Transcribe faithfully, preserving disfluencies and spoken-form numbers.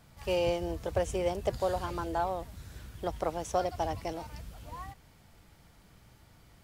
Que nuestro presidente pues los ha mandado los profesores para que los